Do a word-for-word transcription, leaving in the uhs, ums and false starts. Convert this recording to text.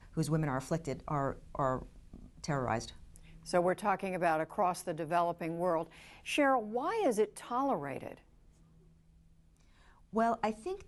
whose women are afflicted are, are terrorized. So we're talking about across the developing world. Cheryl, why is it tolerated? Well, I think